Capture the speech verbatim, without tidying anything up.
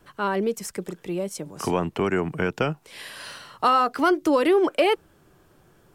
а, альметьевское предприятие ВОС. Кванториум это? А, Кванториум это